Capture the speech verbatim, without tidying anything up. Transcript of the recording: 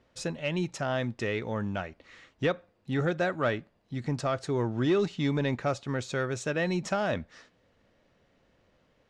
anytime, day or night. Yep, you heard that right. You can talk to a real human in customer service at any time.